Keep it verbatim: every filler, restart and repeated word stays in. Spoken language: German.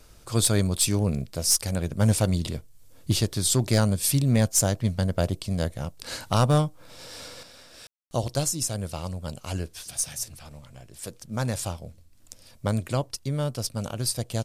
größere Emotionen, das ist keine Rede. Meine Familie. Ich hätte so gerne viel mehr Zeit mit meinen beiden Kindern gehabt. Aber auch das ist eine Warnung an alle. Was heißt eine Warnung an alle? Meine Erfahrung. Man glaubt immer, dass man alles verkehrt